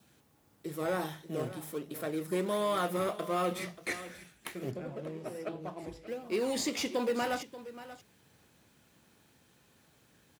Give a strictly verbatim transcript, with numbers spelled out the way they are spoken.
Et voilà, donc il, faut, il fallait vraiment avoir, avoir du... Et où c'est que je suis tombée malade?